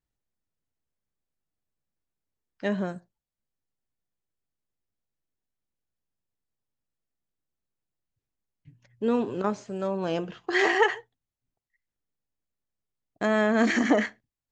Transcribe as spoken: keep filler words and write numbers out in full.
Aham. Não, nossa, não lembro. Ah,